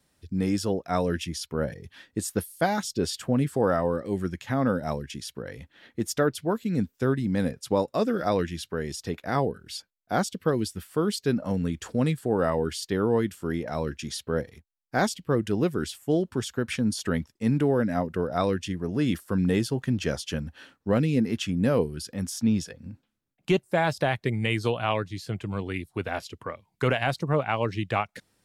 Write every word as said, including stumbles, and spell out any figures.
nasal allergy spray. It's the fastest twenty-four hour over-the-counter allergy spray. It starts working in thirty minutes, while other allergy sprays take hours. Astepro is the first and only twenty-four hour steroid-free allergy spray. Astepro delivers full prescription-strength indoor and outdoor allergy relief from nasal congestion, runny and itchy nose, and sneezing. Get fast-acting nasal allergy symptom relief with Astepro. Go to astepro allergy dot com.